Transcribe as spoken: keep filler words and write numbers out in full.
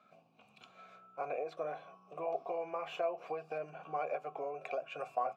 And it is going to go, go on my shelf with um, my ever-growing collection of five